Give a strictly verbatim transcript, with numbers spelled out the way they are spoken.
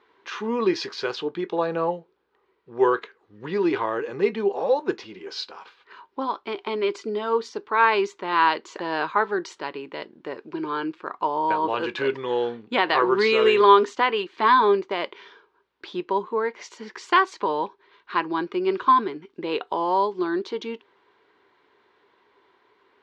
truly successful people I know work really hard, and they do all the tedious stuff. Well, and it's no surprise that the Harvard study that, that went on for all that longitudinal, the, the, yeah, that Harvard really study. long study found that people who are successful had one thing in common: they all learned to do